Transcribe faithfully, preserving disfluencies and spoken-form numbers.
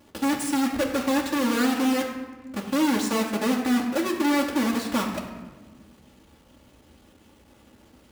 Can't see you put the water around here. But hear yourself without doing everything I can to stop it.